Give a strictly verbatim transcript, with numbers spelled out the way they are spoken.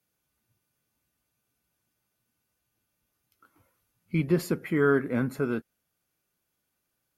He disappeared into the